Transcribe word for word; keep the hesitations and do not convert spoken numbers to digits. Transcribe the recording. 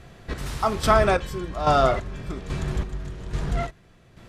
I'm trying not to, uh...